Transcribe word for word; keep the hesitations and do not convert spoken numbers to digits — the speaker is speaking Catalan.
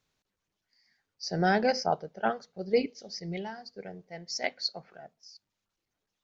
S'amaga sota troncs podrits o similars durant temps secs o freds.